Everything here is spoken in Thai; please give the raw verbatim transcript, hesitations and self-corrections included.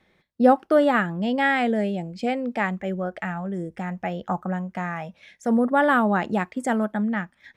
ยกตัวอย่างง่ายๆเลยอย่างเช่นการไปเวิร์กเอาต์หรือการไปออกกำลังกายสมมุติว่าเราอะอยากที่จะลดน้ำหนัก